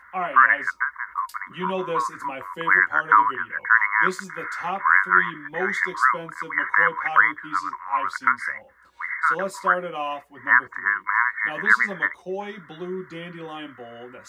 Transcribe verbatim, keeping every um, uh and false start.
Alright guys, you know this, it's my favorite part of the video. This is the top three most expensive McCoy pottery pieces I've seen sold. So let's start it off with number three. Now this is a McCoy Blue Dandelion bowl that